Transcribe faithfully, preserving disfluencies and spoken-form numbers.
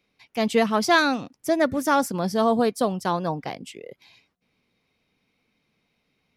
感觉好像真的不知道什么时候会中招那种感觉。